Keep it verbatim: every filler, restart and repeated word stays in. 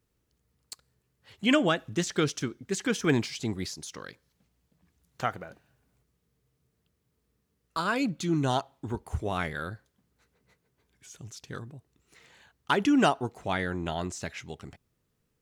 You know what? This goes to this goes to an interesting recent story. Talk about it. I do not require... This sounds terrible. I do not require non-sexual companions.